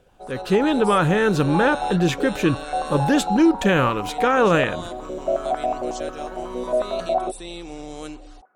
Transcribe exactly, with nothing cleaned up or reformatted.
there came into my hands a map and description of this new town of Skyland.